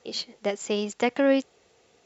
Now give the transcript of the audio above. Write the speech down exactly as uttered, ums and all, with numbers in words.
that says decorate